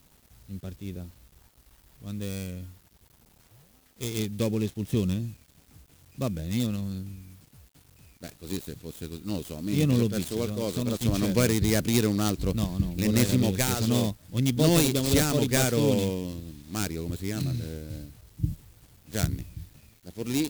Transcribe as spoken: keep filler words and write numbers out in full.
in partita? Quando è... e dopo l'espulsione? Va bene, io non... Beh, così se fosse così, non lo so, io non l'ho perso visto, qualcosa, sono però insomma non vorrei riaprire un altro, no, no, l'ennesimo caso. No, ogni volta noi dobbiamo siamo, caro Mario, come si chiama? Mm. Eh, Gianni, da Forlì